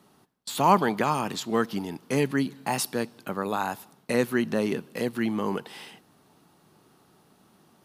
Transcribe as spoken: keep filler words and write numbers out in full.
Sovereign God is working in every aspect of our life, every day of every moment.